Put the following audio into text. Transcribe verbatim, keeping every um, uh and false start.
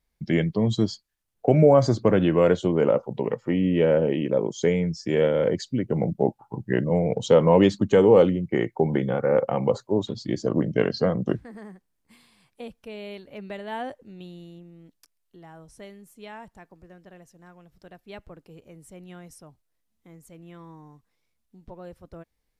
Y entonces, ¿cómo haces para llevar eso de la fotografía y la docencia? Explícame un poco, porque no, o sea, no había escuchado a alguien que combinara ambas cosas y es algo interesante. Es que el- en verdad mi, la docencia está completamente relacionada con la fotografía porque enseño eso, enseño un poco de fotografía.